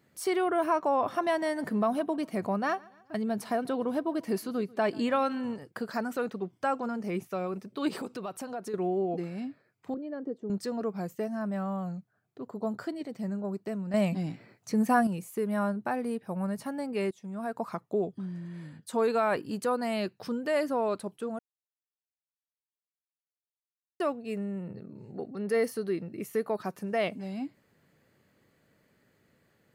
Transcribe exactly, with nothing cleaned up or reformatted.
치료를 하고 하면은 금방 회복이 되거나 아니면 자연적으로 회복이 될 수도 있다. 이런 그 가능성이 더 높다고는 돼 있어요. 근데 또 이것도 마찬가지로 네. 본인한테 중증으로 발생하면 또 그건 큰일이 되는 거기 때문에 네. 증상이 있으면 빨리 병원을 찾는 게 중요할 것 같고 음. 저희가 이전에 군대에서 접종을 적인 뭐 문제일 수도 있, 있을 것 같은데 네.